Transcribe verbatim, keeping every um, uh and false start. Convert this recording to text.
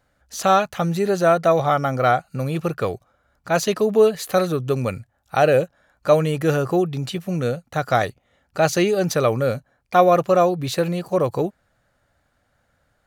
सा थामजि रोजा दावहा नांग्रा नङिफोरखौ गासैखौबो सिथारजोबदोंमोन आरो गावनि गोहोखौ दिन्थिफुंनो थाखाय गासै ओनसोलावनो टावारफोराव बिसोरनि खर'खौ